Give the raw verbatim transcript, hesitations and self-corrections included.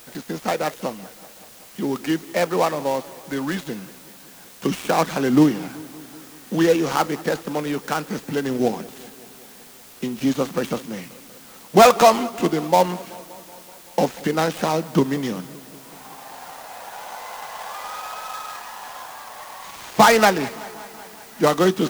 that is inside that song. He will give every one of us the reason to shout hallelujah. Where you have a testimony you can't explain in words. In Jesus' precious name. Welcome to the month of financial dominion. Finally, you are going to